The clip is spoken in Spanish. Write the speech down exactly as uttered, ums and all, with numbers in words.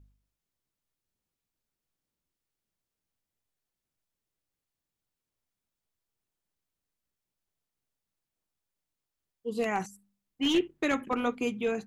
O sea, sí, pero por lo que yo